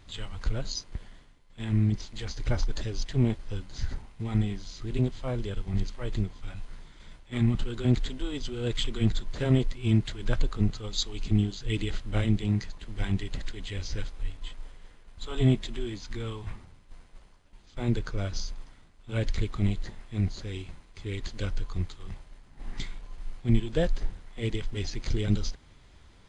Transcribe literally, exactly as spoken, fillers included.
Java class. Um, it's just a class that has two methods. One is reading a file, the other one is writing a file. And what we're going to do is we're actually going to turn it into a data control so we can use A D F binding to bind it to a J S F page. So all you need to do is go find the class, right click on it and say create data control. When you do that, A D F basically understands